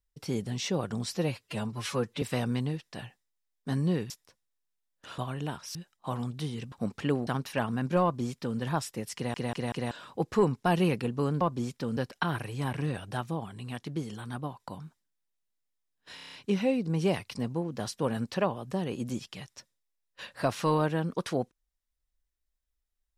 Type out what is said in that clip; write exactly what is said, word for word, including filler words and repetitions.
tiden körde hon sträckan på fyrtiofem minuter. Men nu har lass har hon dyr. Hon plogsamt fram en bra bit under hastighetsgränsen och pumpar regelbundet bit under ett arga röda varningar till bilarna bakom. I höjd med Jäkneboda står en tradare i diket. Chauffören och två